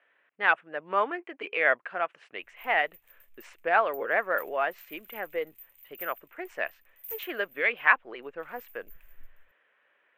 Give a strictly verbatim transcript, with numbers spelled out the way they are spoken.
Now, from the moment that the Arab cut off the snake's head, the spell, or whatever it was, seemed to have been taken off the princess, and she lived very happily with her husband.